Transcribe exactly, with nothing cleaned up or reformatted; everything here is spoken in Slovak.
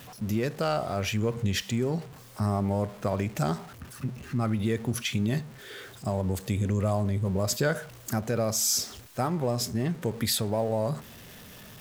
Dieta a životný štýl a mortalita na vidieku v Číne alebo v tých rurálnych oblastiach. A teraz tam vlastne popisovala